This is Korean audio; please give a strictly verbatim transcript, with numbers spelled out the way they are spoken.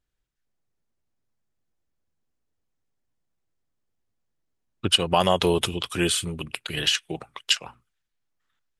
그쵸. 만화도 또 그릴 수 있는 분들도 계시고, 그쵸.